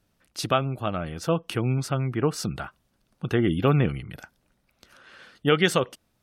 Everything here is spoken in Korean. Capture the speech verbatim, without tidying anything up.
지방 관하에서 경상비로 쓴다. 뭐 되게 이런 내용입니다. 여기서